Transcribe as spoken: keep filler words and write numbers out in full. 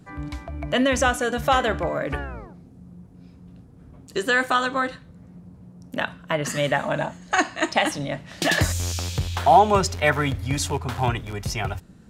Then there's also the fatherboard. Is there a fatherboard? No, I just made that one up. Testing you. Almost every useful component you would see on a